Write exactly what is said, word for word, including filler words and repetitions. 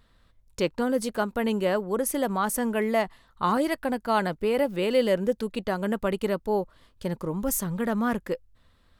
Technology கம்பெனிங்க ஒரு சில மாசங்கள்ல ஆயிரக்கணக்கான பேர வேலைல இருந்து தூக்கிட்டாங்கன்னு படிக்கிறப்போ எனக்கு ரொம்ப சங்கடமா இருக்கு.